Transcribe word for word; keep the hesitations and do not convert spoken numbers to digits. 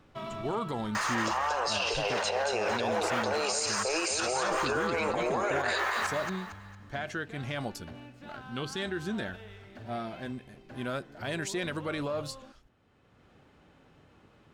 We're going to uh, pick up uh, Sutton, Patrick, and Hamilton. No Sanders in there. Uh, and, you know, I understand everybody loves